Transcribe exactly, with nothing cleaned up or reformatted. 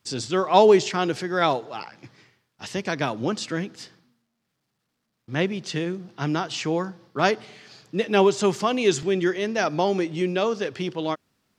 Says they're always trying to figure out, I think I got one strength, maybe two, I'm not sure, right? Now, what's so funny is when you're in that moment, you know that people aren't